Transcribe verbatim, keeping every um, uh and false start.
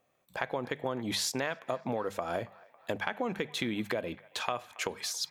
Pack one, pick one, you snap up Mortify. And pack one, pick two, you've got a tough choice.